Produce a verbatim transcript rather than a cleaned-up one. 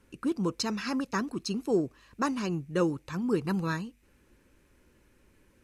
Nghị quyết một trăm hai mươi tám của Chính phủ ban hành đầu tháng mười năm ngoái.